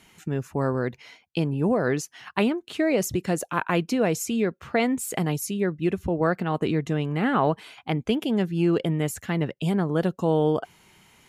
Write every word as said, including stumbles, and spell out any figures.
move forward in yours. I am curious because I, I do, I see your prints and I see your beautiful work and all that you're doing now, and thinking of you in this kind of analytical